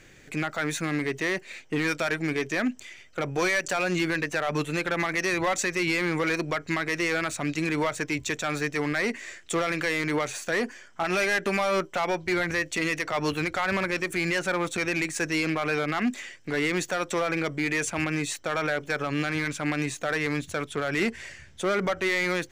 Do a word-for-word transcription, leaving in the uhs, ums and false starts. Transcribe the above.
నాకు కనిపిస్తుంది మీకైతే ఎనిమిదో తారీఖు మీకైతే ఇక్కడ బోయా ఛాలెంజ్ ఈవెంట్ అయితే రాబోతుంది. ఇక్కడ మనకైతే రివార్డ్స్ అయితే ఏమి ఇవ్వలేదు, బట్ మనకైతే ఏదైనా సంథింగ్ రివార్డ్స్ అయితే ఇచ్చే ఛాన్స్ అయితే ఉన్నాయి. చూడాలి ఇంకా ఏం రివార్డ్స్ వస్తాయి. అందులో టుమారో టాప్ అప్ ఈవెంట్ అయితే చేంజ్ అయితే కాబోతుంది. కానీ మనకైతే ఇండియా సర్వర్స్ అయితే లీక్స్ అయితే ఏం రాలేదన్నా. ఇంకా ఏమి ఇస్తాడో చూడాలి. ఇంకా బీడీఎస్ సంబంధించి ఇస్తాడా లేకపోతే రంజాన్ ఈవెంట్ సంబంధించి ఇస్తాడా ఏమి ఇస్తాడో చూడాలి చూడాలి బట్ ఏమి